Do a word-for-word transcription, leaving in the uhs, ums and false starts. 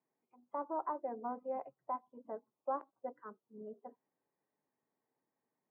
and several other Mosier executives left the company to